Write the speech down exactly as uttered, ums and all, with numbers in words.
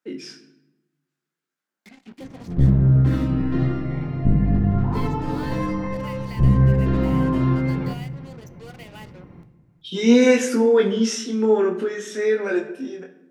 Peace. ¿Qué? Estuvo buenísimo, no puede ser, Valentina.